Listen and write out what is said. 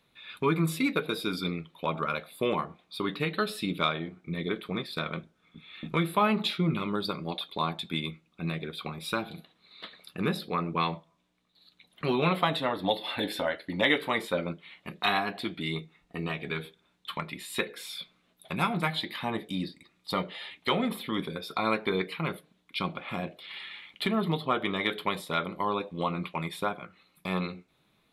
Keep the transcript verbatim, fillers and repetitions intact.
Well, we can see that this is in quadratic form. So we take our c value, negative twenty-seven, and we find two numbers that multiply to be a negative twenty-seven. And this one, well, we want to find two numbers multiply, sorry, to be negative twenty-seven and add to be a negative twenty-six. And that one's actually kind of easy. So going through this, I like to kind of jump ahead. Two numbers multiplied to be negative twenty-seven are like one and twenty-seven. And